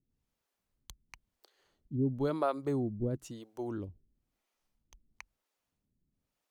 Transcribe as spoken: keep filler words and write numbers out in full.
Yo buaya mambe o buati bolo.